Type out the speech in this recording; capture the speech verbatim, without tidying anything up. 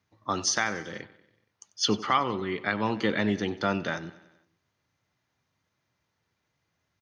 On Saturday. So probably I won't get anything done then.